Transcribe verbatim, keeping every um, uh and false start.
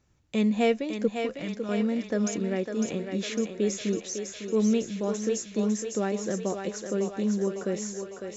And having and to having put employment terms in writing and issue pay slips will make bosses think twice about exploiting workers.